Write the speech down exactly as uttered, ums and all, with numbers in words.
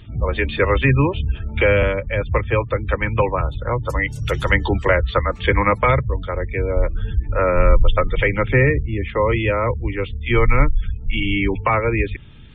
de l'Agència de Residus, que és per fer el tancament del vas, eh? el tancament complet. S'ha anat fent una part, però encara queda eh, bastanta feina a fer, i això ja ho gestiona i ho paga, diguéssim,